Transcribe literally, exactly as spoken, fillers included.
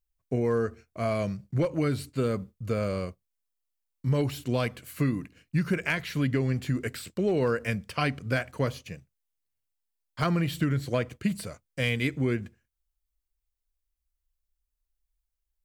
or um, what was the the most liked food. You could actually go into Explore and type that question. How many students liked pizza? And it would